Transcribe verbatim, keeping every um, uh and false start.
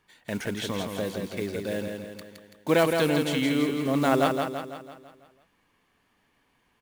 and Traditional Affairs in K Z N. Good afternoon to you, Nonala.